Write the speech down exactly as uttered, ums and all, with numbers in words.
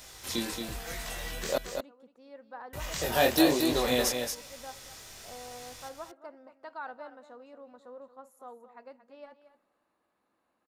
كتير بقى الواحد فالواحد كان محتاج عربية لمشاويره ومشاويره الخاصة والحاجات ديت.